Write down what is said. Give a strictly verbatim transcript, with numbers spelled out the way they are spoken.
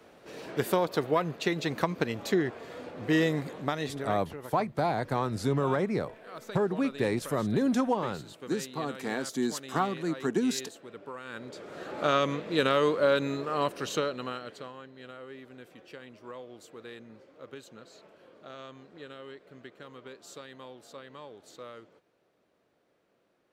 The thought of one, changing company, and two, being managed director of Fight Back on Zoomer Radio. Heard weekdays from noon to one. This podcast is proudly produced with a brand, um, you know, and after a certain amount of time, you know, even if you change roles within a business, um, you know, it can become a bit same old, same old. So.